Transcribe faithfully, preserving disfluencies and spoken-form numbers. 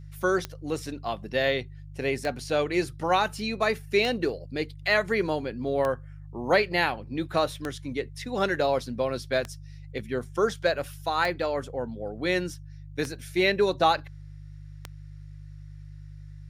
first listen of the day. Today's episode is brought to you by FanDuel. Make every moment more. Right now, new customers can get two hundred dollars in bonus bets if your first bet of five dollars or more wins. Visit FanDuel dot com.